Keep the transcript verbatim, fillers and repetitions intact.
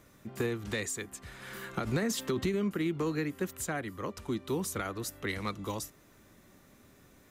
в десет. А днес ще отидем при българите в Цариброд, които с радост приемат гост